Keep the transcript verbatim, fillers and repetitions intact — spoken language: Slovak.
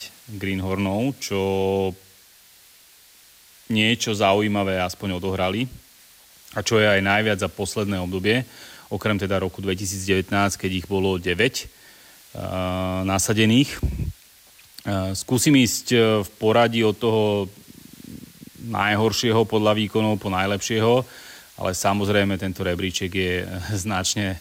Greenhornov, čo niečo zaujímavé aspoň odohrali a čo je aj najviac za posledné obdobie, okrem teda roku dvetisícdevätnásť, keď ich bolo deväť uh, nasadených. Uh, skúsim ísť v poradí od toho najhoršieho podľa výkonov po najlepšieho, ale samozrejme tento rebríček je značne